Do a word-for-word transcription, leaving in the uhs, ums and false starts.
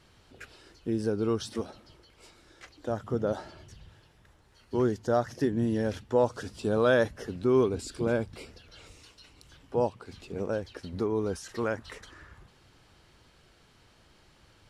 i za društvo. Tako da budite aktivni jer pokret je lek, dule sklek. Pokret je lek, dule sklek.